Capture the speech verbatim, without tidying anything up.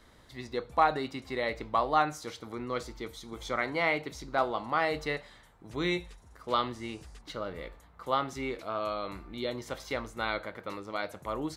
везде падаете, теряете баланс, все, что вы носите, вы все роняете, всегда ломаете. Вы clumsy человек. Clumsy, э, я не совсем знаю, как это называется по-русски.